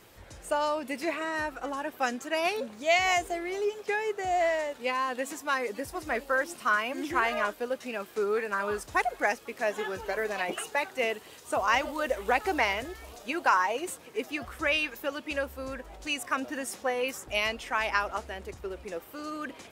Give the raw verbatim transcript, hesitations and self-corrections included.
So, did you have a lot of fun today? Yes, I really enjoyed it. Yeah, this is my this was my first time trying out Filipino food, and I was quite impressed because it was better than I expected. So I would recommend you guys, if you crave Filipino food, please come to this place and try out authentic Filipino food.